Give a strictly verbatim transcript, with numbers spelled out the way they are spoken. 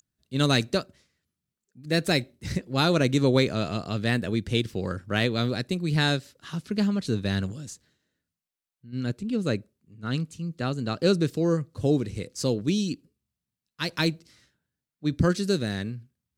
You know, like, don't, that's like, why would I give away a, a, a van that we paid for, right? I think we have, I forget how much the van was. I think it was like nineteen thousand dollars. It was before COVID hit. So we, I, I, we purchased the van.